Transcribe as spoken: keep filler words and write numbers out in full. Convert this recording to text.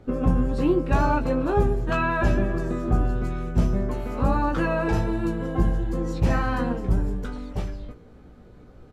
Think of your mother, father's kind words.